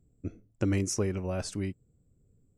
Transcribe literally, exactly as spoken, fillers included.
the main slate of last week.